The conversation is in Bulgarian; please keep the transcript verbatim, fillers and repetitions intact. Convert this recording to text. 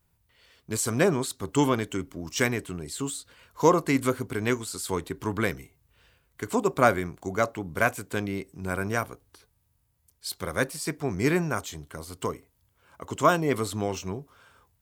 Несъмнено, с пътуването и поучението на Исус, хората идваха при Него със своите проблеми. Какво да правим, когато братята ни нараняват? Справете се по мирен начин, каза Той. Ако това не е възможно,